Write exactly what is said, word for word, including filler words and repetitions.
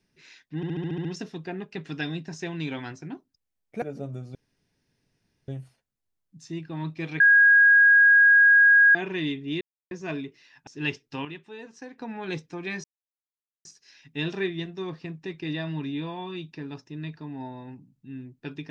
Mm, Vamos a enfocarnos que el protagonista sea un nigromancer, ¿no? Claro, son de sí. Sí, como que re- revivir esa li- la historia puede ser como la historia es él reviviendo gente que ya murió y que los tiene como mm, prácticamente